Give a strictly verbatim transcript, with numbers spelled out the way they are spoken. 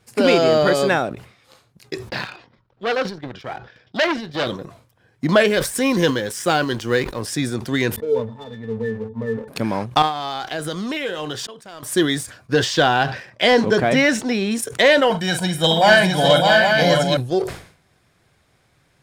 Comedian, personality. Well, let's just give it a try. Ladies and gentlemen, you may have seen him as Simon Drake on season three and four of How to Get Away with Murder. Come on. Uh, as Amir on the Showtime series The Chi, and okay. the Disney's, and on Disney's The Lion Guard.